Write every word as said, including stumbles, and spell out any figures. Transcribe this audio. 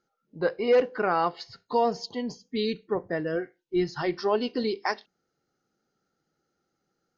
The aircraft's constant-speed propeller is hydraulically actuated.